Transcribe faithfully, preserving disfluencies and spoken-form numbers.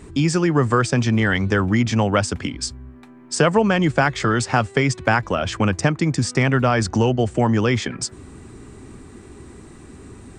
easily reverse engineering their regional recipes. Several manufacturers have faced backlash when attempting to standardize global formulations,